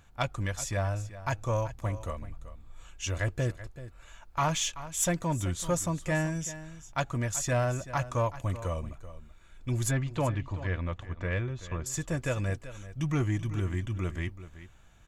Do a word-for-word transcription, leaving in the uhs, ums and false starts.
à commercial accor point com. Je répète, H cinquante-deux soixante-quinze à commercial accor point com. Nous vous invitons à découvrir notre hôtel sur le site internet w w w